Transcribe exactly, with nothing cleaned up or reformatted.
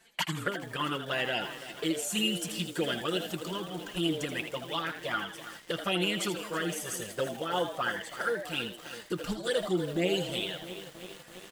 we're gonna let up. It seems to keep going, whether it's the global pandemic, the lockdowns, the financial crises, the wildfires, hurricanes, the political mayhem.